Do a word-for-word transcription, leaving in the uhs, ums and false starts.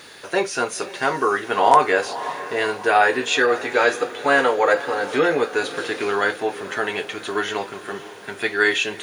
I think since September, even August, and uh, I did share with you guys the plan on what I plan on doing with this particular rifle, from turning it to its original configuration